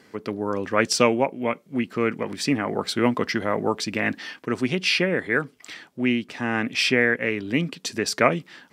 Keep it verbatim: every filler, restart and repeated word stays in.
with the world, right? So what, what we could, well, we've seen how it works, so we won't go through how it works again. But if we hit share here, we can share a link to this guy.